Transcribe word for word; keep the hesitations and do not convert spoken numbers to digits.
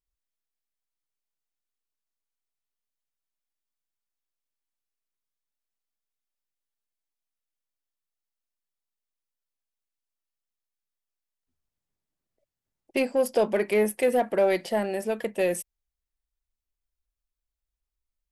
Sí, justo, porque es que se aprovechan, es lo que te decía.